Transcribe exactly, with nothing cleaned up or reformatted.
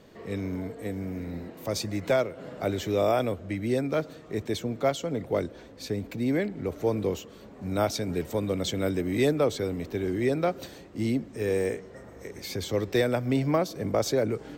En, en facilitar a los ciudadanos viviendas. Este es un caso en el cual se inscriben, los fondos nacen del Fondo Nacional de Vivienda, o sea, del Ministerio de Vivienda, y eh, se sortean las mismas en base a lo,